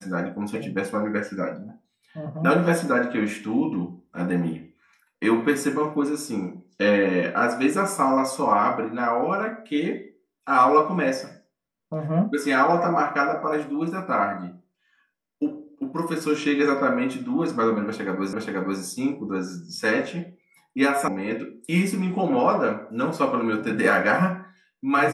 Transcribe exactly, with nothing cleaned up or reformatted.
universidade, como se eu tivesse uma universidade, né? Uhum. Na universidade que eu estudo, Ademir, eu percebo uma coisa assim, é, às vezes a sala só abre na hora que a aula começa. Uhum. Assim, a aula está marcada para as duas da tarde. O, o professor chega exatamente duas, mais ou menos vai chegar duas, vai chegar duas e cinco, duas e sete, e esse momento, e isso me incomoda, não só pelo meu T D A H, mas